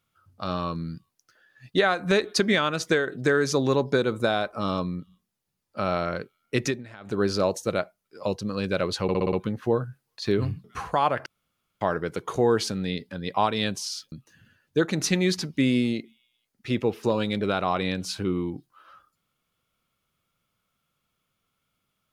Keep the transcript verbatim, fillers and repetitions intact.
Um, yeah, the, to be honest, there there is a little bit of that. Um, uh, it didn't have the results that I, ultimately that I was hoping for too. Mm-hmm. Product part of it, the course and the and the audience. There continues to be people flowing into that audience who